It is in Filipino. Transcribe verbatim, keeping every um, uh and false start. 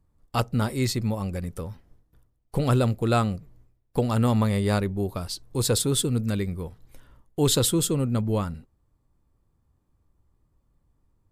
at naisip mo ang ganito, kung alam ko lang kung ano ang mangyayari bukas o sa susunod na linggo o sa susunod na buwan,